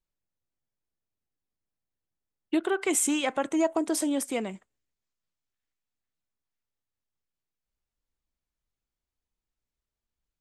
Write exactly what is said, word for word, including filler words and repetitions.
Yo creo que sí. Aparte, ¿ya cuántos años tiene?